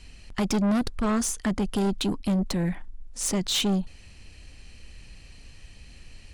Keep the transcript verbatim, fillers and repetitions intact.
"I did not pause at the gate you enter," said she.